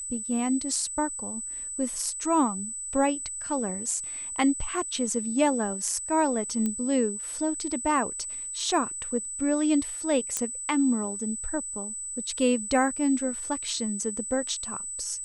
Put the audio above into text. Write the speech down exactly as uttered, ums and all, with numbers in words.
began to sparkle with strong, bright colors, and patches of yellow, scarlet, and blue floated about, shot with brilliant flakes of emerald and purple, which gave darkened reflections of the birch tops.